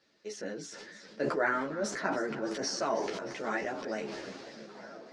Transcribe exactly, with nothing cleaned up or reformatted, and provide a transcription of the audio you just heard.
The ground was covered with the salt of dried-up lake.